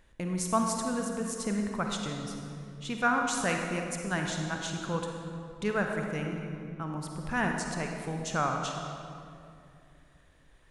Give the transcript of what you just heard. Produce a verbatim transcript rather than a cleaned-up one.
In response to Elizabeth's timid questions, she vouchsafed the explanation that she could do everything and was prepared to take full charge.